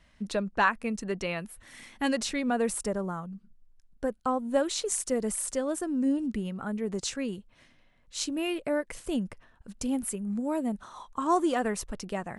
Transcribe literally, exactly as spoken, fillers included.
jumped back into the dance, and the tree mother stood alone. But although she stood as still as a moonbeam under the tree, she made Eric think of dancing more than all the others put together.